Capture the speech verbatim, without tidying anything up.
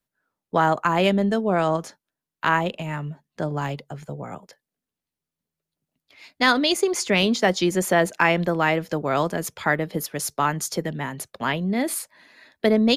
While I am in the world, I am the light of the world. Now, it may seem strange that Jesus says, I am the light of the world as part of his response to the man's blindness, but it makes